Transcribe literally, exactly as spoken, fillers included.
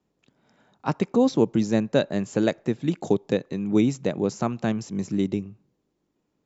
articles were presented and selectively quoted in ways that were sometimes misleading